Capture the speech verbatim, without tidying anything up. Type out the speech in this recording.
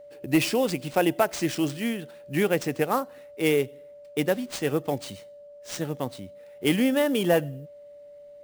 des choses et qu'il ne fallait pas que ces choses durent, durent et cetera. Et, et David s'est repenti, s'est repenti. Et lui-même, il a